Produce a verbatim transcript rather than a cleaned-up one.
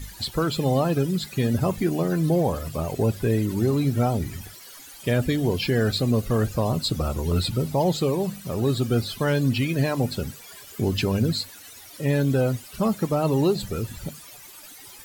These personal items can help you learn more about what they really valued. Kathy will share some of her thoughts about Elizabeth. Also, Elizabeth's friend Jean Hamilton will join us and uh, talk about Elizabeth